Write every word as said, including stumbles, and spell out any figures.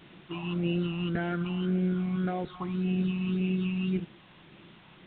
من نصير